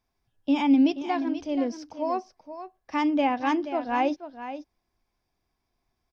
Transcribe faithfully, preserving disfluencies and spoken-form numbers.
In einem mittleren Teleskop kann der Randbereich